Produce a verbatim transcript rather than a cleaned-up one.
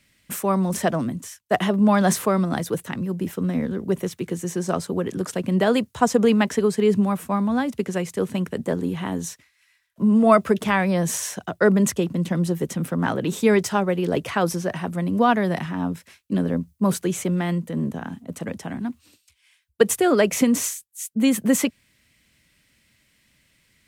formal settlements that have more or less formalized with time. You'll be familiar with this because this is also what it looks like in Delhi. Possibly Mexico City is more formalized because I still think that Delhi has more precarious uh, urbanscape in terms of its informality. Here it's already like houses that have running water, that have, you know, that are mostly cement and uh, et cetera, et cetera. No? But still, like since this, this